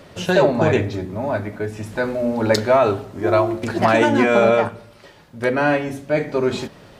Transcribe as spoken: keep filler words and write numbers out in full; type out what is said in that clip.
Sistemul mai rigid, nu? Adică sistemul legal era un pic mai... Venea inspectorul și